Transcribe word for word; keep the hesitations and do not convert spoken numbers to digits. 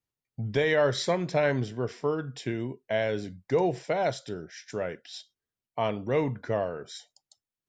They are sometimes referred to as "go faster" stripes on road cars.